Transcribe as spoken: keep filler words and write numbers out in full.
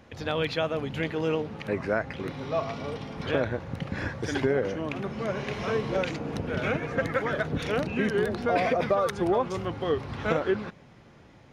Get to know each other, we drink a little. Exactly. A lot, I hope. Yeah. Let's do it. People are about to watch on the boat.